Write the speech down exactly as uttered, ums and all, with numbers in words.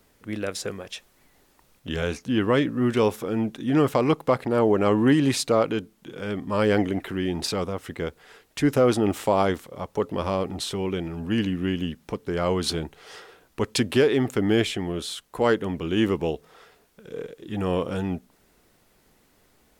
we love so much. Yeah, you're right, Rudolf. And, you know, if I look back now, when I really started uh, my angling career in South Africa, two thousand five, I put my heart and soul in and really, really put the hours in. But to get information was quite unbelievable, uh, you know, and